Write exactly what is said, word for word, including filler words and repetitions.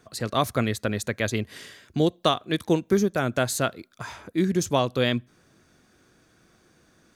sieltä Afganistanista käsin. Mutta nyt kun pysytään tässä Yhdysvaltojen